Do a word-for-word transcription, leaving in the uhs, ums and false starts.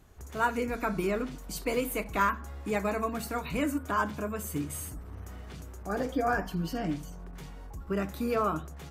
Lavei meu cabelo, esperei secar e agora eu vou mostrar o resultado para vocês. Olha que ótimo, gente. Por aqui, ó,